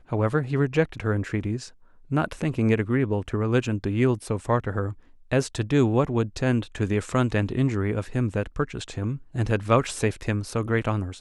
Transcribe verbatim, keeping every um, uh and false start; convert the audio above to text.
However, he rejected her entreaties, not thinking it agreeable to religion to yield so far to her, as to do what would tend to the affront and injury of him that purchased him, and had vouchsafed him so great honors.